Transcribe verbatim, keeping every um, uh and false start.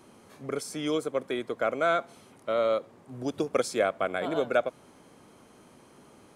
bersiul seperti itu karena uh, butuh persiapan. Nah, uh-uh. ini beberapa